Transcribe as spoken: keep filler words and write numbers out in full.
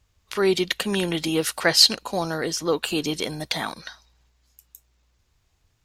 The unincorporated community of Crescent Corner is located in the town.